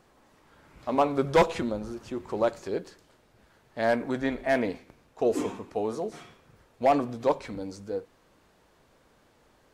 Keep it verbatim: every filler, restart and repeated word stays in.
among the documents that you collected, and within any call for proposals, one of the documents that